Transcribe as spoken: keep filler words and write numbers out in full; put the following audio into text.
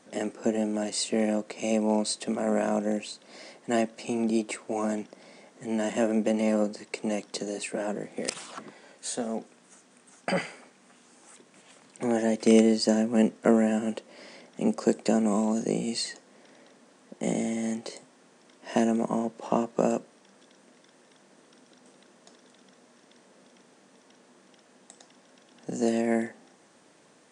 and put in my serial cables to my routers, and I pinged each one, and I haven't been able to connect to this router here. So what I did is I went around and clicked on all of these and had them all pop up. There.